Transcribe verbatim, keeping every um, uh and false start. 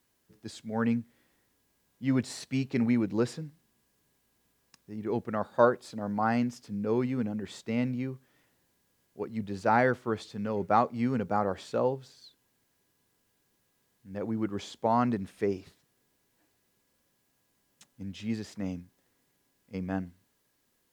this morning you would speak and we would listen, that you'd open our hearts and our minds to know you and understand you, what you desire for us to know about you and about ourselves, and that we would respond in faith. In Jesus' name, amen.